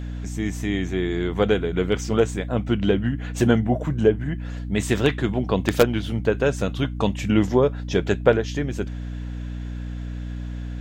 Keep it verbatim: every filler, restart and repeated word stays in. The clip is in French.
C'est, c'est, c'est, voilà, la, la version là, c'est un peu de l'abus, c'est même beaucoup de l'abus, mais c'est vrai que bon, quand t'es fan de Zuntata, c'est un truc, quand tu le vois, tu vas peut-être pas l'acheter, mais ça te